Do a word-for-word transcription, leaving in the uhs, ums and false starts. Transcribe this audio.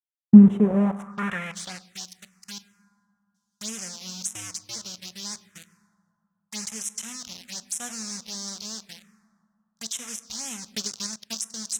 And his temper had suddenly boiled over, which he was paying for the interesting